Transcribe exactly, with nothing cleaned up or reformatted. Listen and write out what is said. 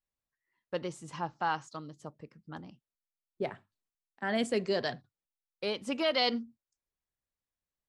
But this is her first on the topic of money. Yeah. And it's a good one. It's a good one.